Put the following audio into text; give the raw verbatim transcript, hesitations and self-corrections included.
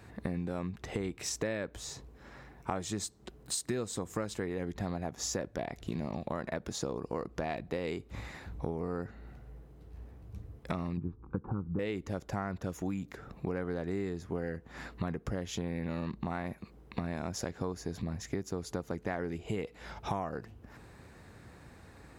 and um, take steps, I was just still so frustrated every time I'd have a setback, you know, or an episode, or a bad day, or um, a tough day, tough time, tough week, whatever that is, where my depression or my my uh, psychosis, my schizo, stuff like that really hit hard.